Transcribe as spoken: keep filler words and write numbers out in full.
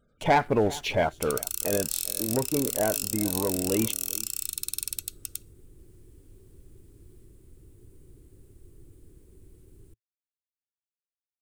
Capitals chapter, and it's looking at the relation.